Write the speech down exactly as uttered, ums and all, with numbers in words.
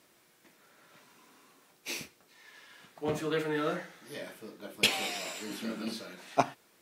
One feel different than the other? Yeah, I feel, definitely feel a lot looser on this side.